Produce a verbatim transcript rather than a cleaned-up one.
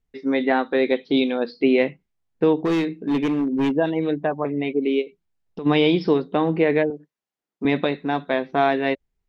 इसमें जहाँ पे एक अच्छी यूनिवर्सिटी है, तो कोई लेकिन वीजा नहीं मिलता पढ़ने के लिए। तो मैं यही सोचता हूँ कि अगर मेरे पास इतना पैसा आ जाए,